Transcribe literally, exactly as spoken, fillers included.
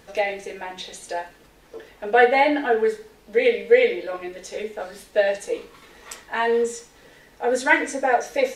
games in Manchester. And by then I was really, really long in the tooth. I was thirty. And I was ranked about fifth